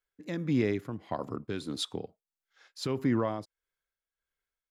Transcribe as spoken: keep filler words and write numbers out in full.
M B A from Harvard Business School. Sophie Ross